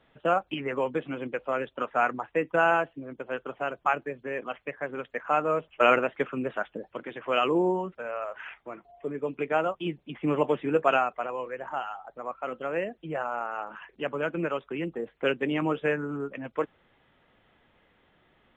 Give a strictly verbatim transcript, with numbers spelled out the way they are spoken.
y de golpe se nos empezó a destrozar macetas, se nos empezó a destrozar partes de las tejas de los tejados. Pero la verdad es que fue un desastre, porque se fue la luz, eh, bueno, fue muy complicado y hicimos lo posible para, para volver a, a trabajar otra vez y a, y a poder atender a los clientes. Pero teníamos el, en el puerto